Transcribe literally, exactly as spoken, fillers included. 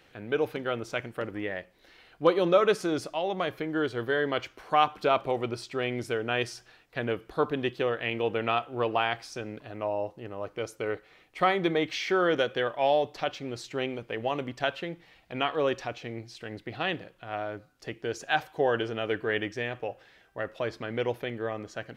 and middle finger on the second fret of the A. What you'll notice is all of my fingers are very much propped up over the strings. They're nice kind of perpendicular angle. They're not relaxed and, and all, you know, like this. They're trying to make sure that they're all touching the string that they want to be touching and not really touching strings behind it. Uh, take this F chord as another great example, where I place my middle finger on the second